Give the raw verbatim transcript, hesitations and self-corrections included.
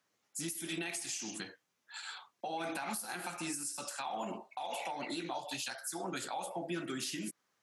siehst du die nächste Stufe. Und da musst du einfach dieses Vertrauen aufbauen, eben auch durch Aktion, durch Ausprobieren, durch Hilfe.